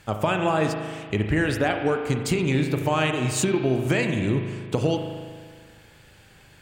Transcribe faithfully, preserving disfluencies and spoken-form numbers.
Now, finalized, it appears that work continues to find a suitable venue to hold